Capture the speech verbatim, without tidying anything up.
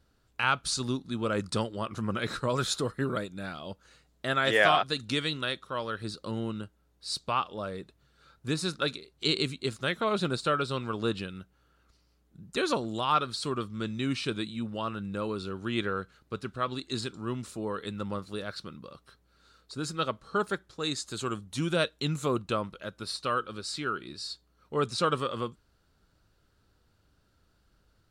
absolutely what I don't want from a Nightcrawler story right now. And I yeah. thought that giving Nightcrawler his own spotlight, this is like, if if Nightcrawler's going to start his own religion, there's a lot of sort of minutia that you want to know as a reader, but there probably isn't room for in the monthly X-Men book. So this is like a perfect place to sort of do that info dump at the start of a series, or at the start of a, of a